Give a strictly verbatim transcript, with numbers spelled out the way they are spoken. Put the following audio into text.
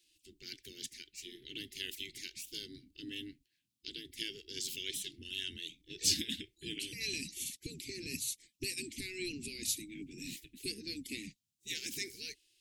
the bad guys catch you. I don't care if you catch them. I mean, I don't care that there's Vice in Miami. It's, you know. Careless. Couldn't care less. Let them carry on vicing over there. But I don't care. Yeah, I think, like,